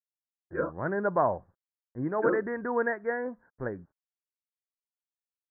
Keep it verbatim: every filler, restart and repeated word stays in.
Yep. Running the ball. And you know what yep. they didn't do in that game? Play